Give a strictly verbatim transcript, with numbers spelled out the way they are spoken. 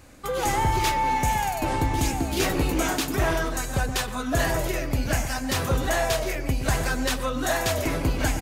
Give me my crown like I never left. Like I never left. Like I never left.